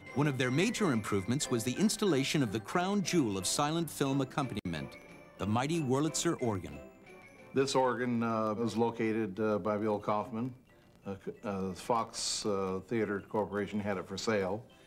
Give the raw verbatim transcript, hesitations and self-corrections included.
One of their major improvements was the installation of the crown jewel of silent film accompaniment, the mighty Wurlitzer organ. This organ uh, was located uh, by Bill Kaufman. Uh, uh, Fox uh, Theater Corporation had it for sale.